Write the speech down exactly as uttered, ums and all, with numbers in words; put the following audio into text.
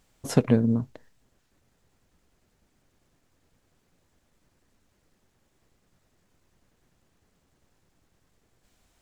hatırlıyorum ben.